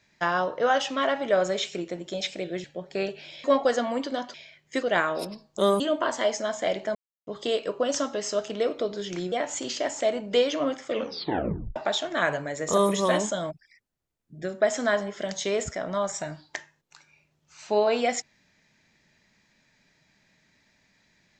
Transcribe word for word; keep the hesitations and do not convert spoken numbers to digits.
Eu acho maravilhosa a escrita de quem escreveu, porque é uma coisa muito natural. Iriam passar isso na série também, porque eu conheço uma pessoa que leu todos os livros e assiste a série desde o momento que foi lançada. Apaixonada, mas essa uhum. frustração do personagem de Francesca, nossa, foi assim.